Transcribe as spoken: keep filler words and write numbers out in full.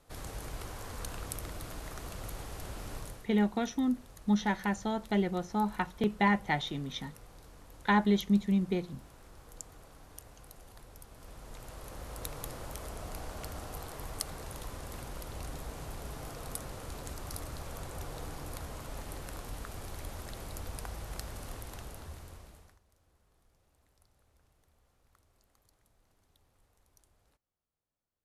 پلاکاشون، مشخصات و لباسا هفته بعد تشییع میشن. قبلش میتونیم بریم.